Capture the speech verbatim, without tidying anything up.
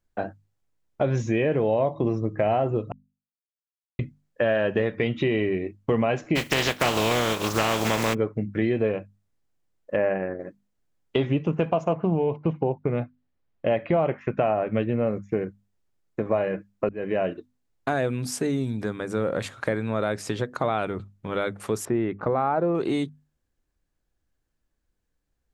É. Aviseiro, óculos, no caso. É, de repente, por mais que esteja calor, usar alguma manga comprida, evita você passar sufoco, sufoco, né? É, que hora que você tá imaginando que você, você vai fazer a viagem? Ah, eu não sei ainda, mas eu acho que eu quero ir num horário que seja claro. Um horário que fosse claro e